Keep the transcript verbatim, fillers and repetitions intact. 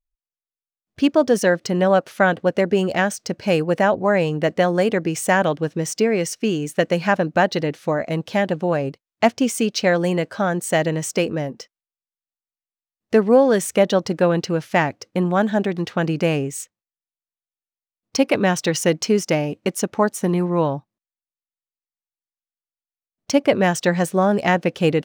People deserve to know up front what they're being asked to pay without worrying that they'll later be saddled with mysterious fees that they haven't budgeted for and can't avoid, F T C Chair Lina Khan said in a statement. The rule is scheduled to go into effect in one hundred twenty days. Ticketmaster said Tuesday it supports the new rule. Ticketmaster has long advocated